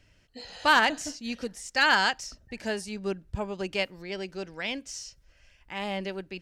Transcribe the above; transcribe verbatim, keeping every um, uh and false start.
But you could start because you would probably get really good rent and it would be